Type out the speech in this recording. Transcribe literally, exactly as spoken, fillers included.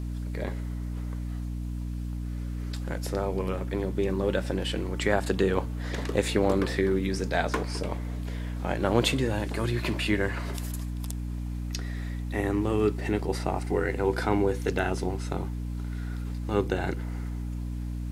Okay. Alright, so that'll load up and you'll be in low definition, which you have to do if you want to use the Dazzle. So, alright, now once you do that, go to your computer and load Pinnacle software. It will come with the Dazzle, so load that.